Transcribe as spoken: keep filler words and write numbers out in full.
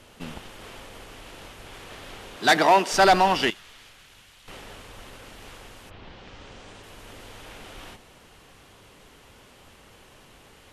La grande salle à manger.